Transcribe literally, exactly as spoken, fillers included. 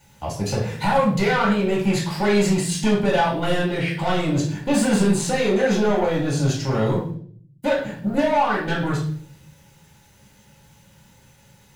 Bostic said, "How dare he make these crazy, stupid, outlandish claims? This is insane. There's no way this is true. There, there aren't members